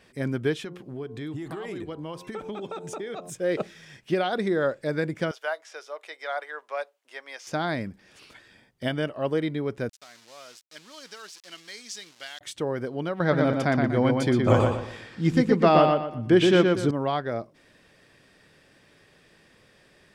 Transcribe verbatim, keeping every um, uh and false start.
And the bishop would do he probably agreed. What most people would do and say, get out of here. And then he comes back and says, okay, get out of here, but give me a sign. And then Our Lady knew what that sign was. And really, there's an amazing backstory that we'll never have enough time, time to go, go into. into but but you think, think about, about Bishop Zumarraga.